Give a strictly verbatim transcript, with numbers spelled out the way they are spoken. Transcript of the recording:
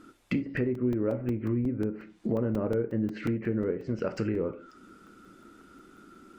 These pedigree roughly agree with one another in the three generations after Leod.